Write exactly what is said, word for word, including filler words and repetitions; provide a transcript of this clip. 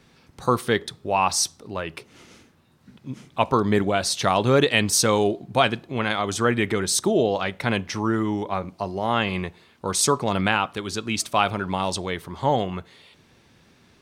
perfect WASP, like upper Midwest childhood. And so by the when I was ready to go to school, I kind of drew a, a line or a circle on a map that was at least five hundred miles away from home.